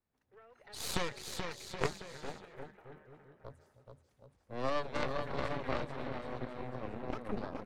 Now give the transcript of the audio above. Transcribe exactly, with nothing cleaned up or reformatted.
Sick, sick, sick.